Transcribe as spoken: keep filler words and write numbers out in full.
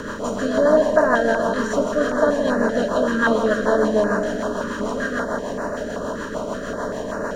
utilizada supuestamente el mayor del mundo.